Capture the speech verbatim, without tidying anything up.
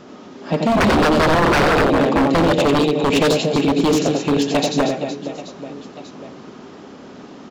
I think it was more likely that container training pushes activities a few steps back.